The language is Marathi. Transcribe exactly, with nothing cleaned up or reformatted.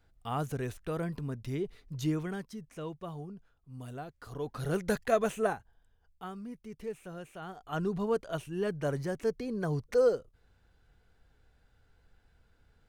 आज रेस्टॉरंटमध्ये जेवणाची चव पाहून मला खरोखरच धक्का बसला. आम्ही तिथे सहसा अनुभवत असलेल्या दर्जाचं ते नव्हतं.